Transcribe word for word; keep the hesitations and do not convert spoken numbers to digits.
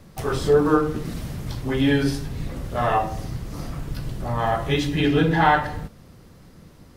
For server, we used uh, uh, H P Linpack